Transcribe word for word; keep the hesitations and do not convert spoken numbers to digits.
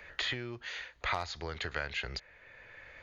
Two possible interventions.